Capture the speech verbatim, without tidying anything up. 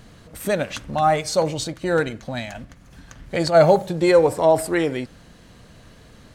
finished my Social Security plan. Okay, so I hope to deal with all three of these.